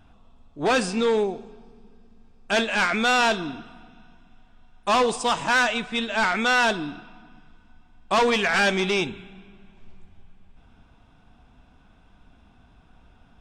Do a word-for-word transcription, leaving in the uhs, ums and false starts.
وزن الأعمال أو صحائف الأعمال أو العاملين.